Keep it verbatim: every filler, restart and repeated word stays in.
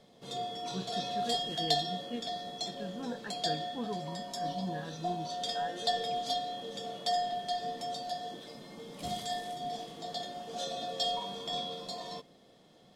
Restructurée et réhabilitée, cette zone accueille aujourd'hui un gymnase municipal.